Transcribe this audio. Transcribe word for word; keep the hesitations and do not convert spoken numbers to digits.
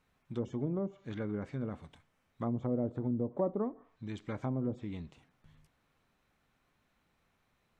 dos segundos es la duración de la foto. Vamos ahora al segundo cuatro, desplazamos lo siguiente.